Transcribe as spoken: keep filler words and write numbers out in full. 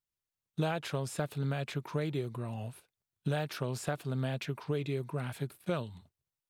lateral cephalometric radiograph, lateral cephalometric radiographic film,